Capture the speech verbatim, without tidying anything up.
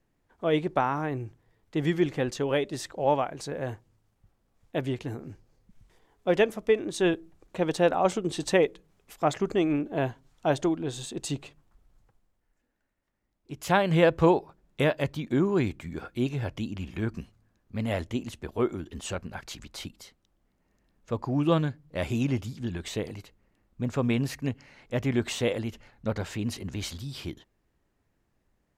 og ikke bare en, det vi vil kalde teoretisk overvejelse af, af virkeligheden. Og i den forbindelse kan vi tage et afsluttende citat fra slutningen af Aristoteles' etik. Et tegn herpå er, at de øvrige dyr ikke har del i lykken, men er aldeles berøvet en sådan aktivitet. For guderne er hele livet lyksaligt, men for menneskene er det lyksaligt, når der findes en vis lighed.